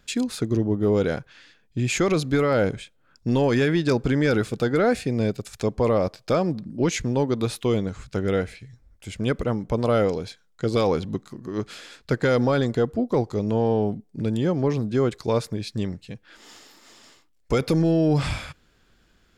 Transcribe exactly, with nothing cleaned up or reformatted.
учился, грубо говоря, еще разбираюсь. Но я видел примеры фотографий на этот фотоаппарат, и там очень много достойных фотографий. То есть мне прям понравилось. Казалось бы, такая маленькая пукалка, но на нее можно делать классные снимки. Поэтому